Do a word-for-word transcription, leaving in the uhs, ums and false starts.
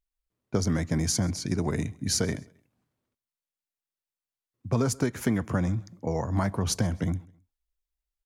Doesn't make any sense either way you say it. Ballistic fingerprinting or microstamping